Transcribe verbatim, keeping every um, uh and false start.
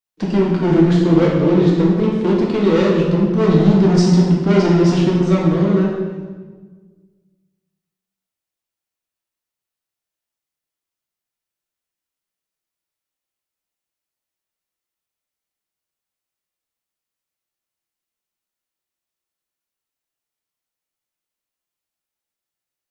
que, que o jogo de explorador, de tão bem feito que ele é, de tão polido, nesse sentido de, pô, as evidências feitas à mão, né?